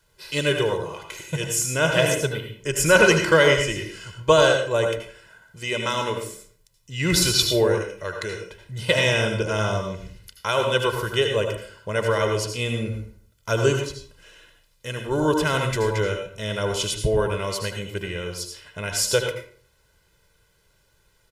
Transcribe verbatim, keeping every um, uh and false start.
in a door lock. It's nothing. It's nothing crazy, but like the amount of uses for it are good. Yeah. And um, I'll never forget, like whenever I was in, I lived in a rural town in Georgia, and I was just bored, and I was making videos, and I stuck